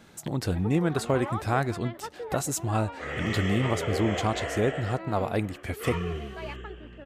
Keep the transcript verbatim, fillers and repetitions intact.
Das ist ein Unternehmen des heutigen Tages und das ist mal ein Unternehmen, was wir so im Chartcheck selten hatten, aber eigentlich perfekt